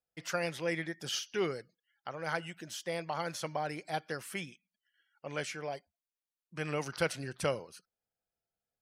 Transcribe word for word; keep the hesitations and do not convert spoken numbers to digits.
they translated it to stood. I don't know how you can stand behind somebody at their feet unless you're like bending over touching your toes.